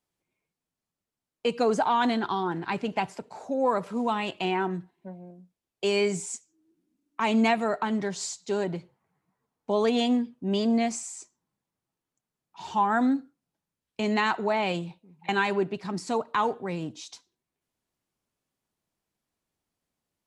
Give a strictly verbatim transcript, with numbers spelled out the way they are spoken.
it goes on and on. I think that's the core of who I am, mm-hmm. is I never understood bullying, meanness, harm in that way. Mm-hmm. And I would become so outraged.